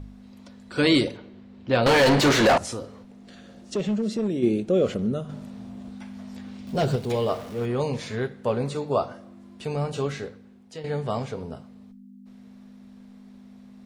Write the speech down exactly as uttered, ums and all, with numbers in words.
可以，两个人就是两次。健身中心里都有什么呢？那可多了，有游泳池、保龄球馆、乒乓球室、健身房什么的。